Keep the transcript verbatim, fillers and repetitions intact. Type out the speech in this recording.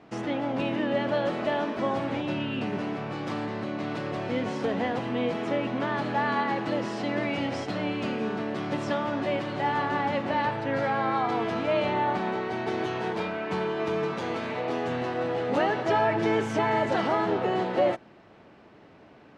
Thing you ever done for me is to help me take my life less seriously. It's only life after all, yeah. Well, darkness has a hunger.